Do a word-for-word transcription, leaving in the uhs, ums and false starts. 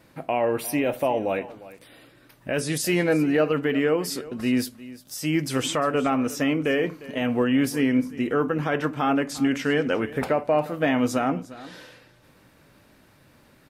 our C F L light. As you've seen in the other videos, these seeds were started on the same day, and we're using the Urban Hydroponics nutrient that we pick up off of Amazon.